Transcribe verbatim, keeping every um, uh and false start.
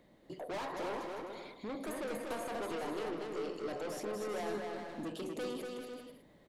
Y cuatro, nunca se les pasa por la mente la posibilidad de que este hijo